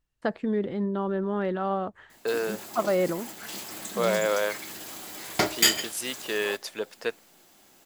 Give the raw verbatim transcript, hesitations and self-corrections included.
Ça cumule énormément et là, Euh, le travail est long. ouais, Ouais. ouais. Puis tu dis que tu voulais peut-être